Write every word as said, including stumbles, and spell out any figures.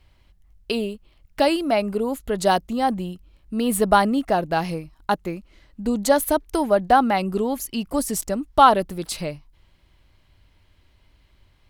ਇਹ ਕਈ ਮੈਂਗ੍ਰੋਵ ਪ੍ਰਜਾਤੀਆਂ ਦੀ ਮੇਜ਼ਬਾਨੀ ਕਰਦਾ ਹੈ ਅਤੇ ਦੂਜਾ ਸਭ ਤੋਂ ਵੱਡਾ ਮੈਂਗ੍ਰੋਵ ਈਕੋਸਿਸਟਮ ਭਾਰਤ ਵਿੱਚ ਹੈ।